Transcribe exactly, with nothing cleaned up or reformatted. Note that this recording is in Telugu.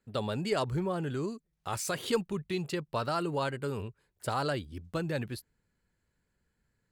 కొంతమంది అభిమానులు అసహ్యం పుట్టించే పదాలు వాడటం చాలా ఇబ్బంది అనిపిస్తోంది.